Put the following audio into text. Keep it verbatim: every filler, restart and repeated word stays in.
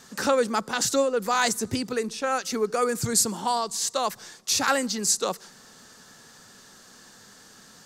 Encourage my pastoral advice to people in church who are going through some hard stuff, challenging stuff.